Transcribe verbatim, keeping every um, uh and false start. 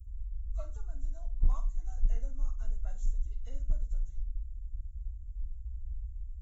కొంతమందిలో macular oedema అనే పరిస్థితి ఏర్పడుతుంది.